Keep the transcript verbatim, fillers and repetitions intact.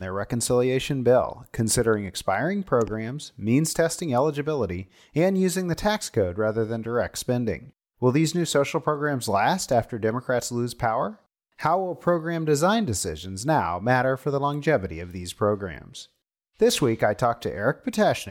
their reconciliation bill, considering expiring programs, means testing eligibility, and using the tax code rather than direct spending. Will these new social programs last after Democrats lose power? How will program design decisions now matter for the longevity of these programs? This week, I talked to Eric Potashnick,